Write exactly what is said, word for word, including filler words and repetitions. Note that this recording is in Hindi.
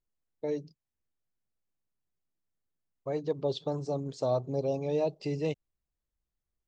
भाई भाई जब बचपन से हम साथ में रहेंगे यार, चीजें